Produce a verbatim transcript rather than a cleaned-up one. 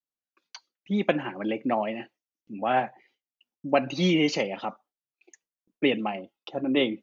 พี่ปัญหามันเล็กน้อยนะ ผมว่าวันที่เฉย ๆ อะครับ เปลี่ยนใหม่แค่นั้นเอง